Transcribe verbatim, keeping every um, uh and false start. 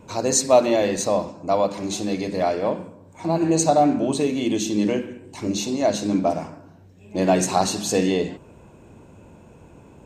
가데스바네아에서 나와 당신에게 대하여 하나님의 사람 모세에게 이르시니를 당신이 아시는 바라. 내 나이 사십 세에